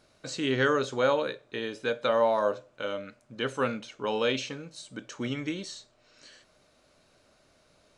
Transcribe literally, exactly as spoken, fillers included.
I see here as well is that there are um, different relations between these.